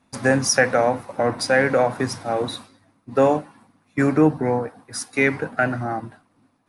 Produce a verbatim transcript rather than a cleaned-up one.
He was then set off outside of his house, though Huidobro escaped unharmed.